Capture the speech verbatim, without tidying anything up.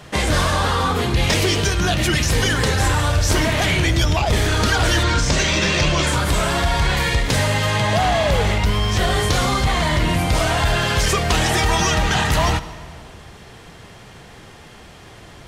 If he didn't let you experience some pain in your life, now he would see that it was somebody's ever looked back on.